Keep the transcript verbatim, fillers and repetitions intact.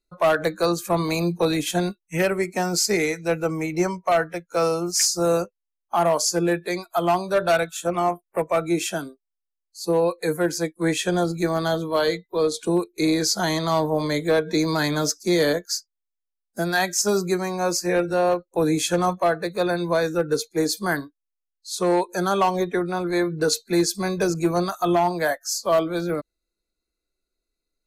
particles from mean position. Here we can see that the medium particles uh, are oscillating along the direction of propagation. So if its equation is given as y equals to a sine of omega t minus kx, then x is giving us here the position of particle and y is the displacement. So in a longitudinal wave, displacement is given along x. So always remember.